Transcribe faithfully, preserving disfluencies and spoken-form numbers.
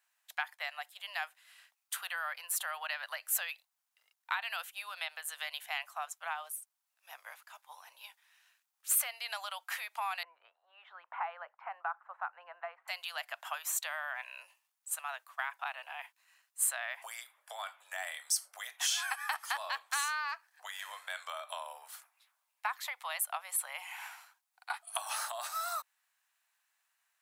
back then. Like, you didn't have Twitter or Insta or whatever. Like, so I don't know if you were members of any fan clubs, but I was a member of a couple, and you send in a little coupon and usually pay like ten bucks or something, and they send you like a poster and some other crap, I don't know. So we want names. Which clubs were you a member of? Backstreet Boys, obviously. Oh.